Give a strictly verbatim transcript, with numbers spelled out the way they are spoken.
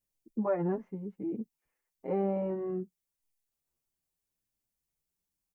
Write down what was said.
Bueno, sí, sí. Em,